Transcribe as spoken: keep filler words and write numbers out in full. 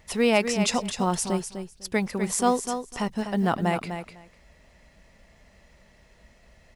three eggs and chopped parsley, sprinkle with salt, pepper and nutmeg.